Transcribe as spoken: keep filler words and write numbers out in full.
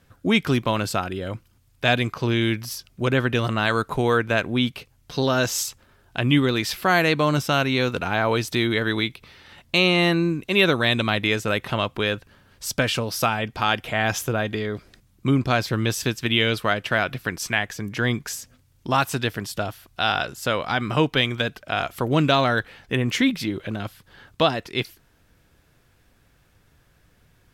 weekly bonus audio. That includes whatever Dylan and I record that week, plus a new release Friday bonus audio that I always do every week, and any other random ideas that I come up with, special side podcasts that I do, Moon Pies for Misfits videos where I try out different snacks and drinks, lots of different stuff. Uh, so I'm hoping that uh, for one dollar it intrigues you enough. But if